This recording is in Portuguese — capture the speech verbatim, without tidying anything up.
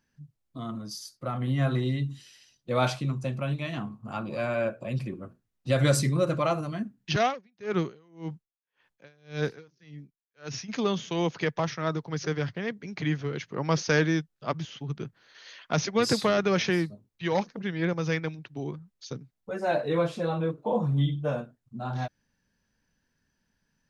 Anos. Pra mim, ali, eu acho que não tem pra ninguém, não. Ali, é, é incrível. Já viu a segunda temporada também? Já, o inteiro. Eu, é, assim, assim que lançou, eu fiquei apaixonado, eu comecei a ver Arcane, é incrível. É, tipo, é uma série absurda. A segunda temporada eu Absurdo, achei absurdo. pior que a primeira, mas ainda é muito boa, sabe? Pois é, eu achei ela meio corrida, na real.